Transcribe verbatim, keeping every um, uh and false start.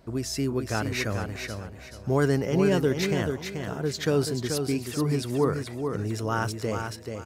We see what God is showing. More than any other channel, God has chosen to speak through His Word in these last days.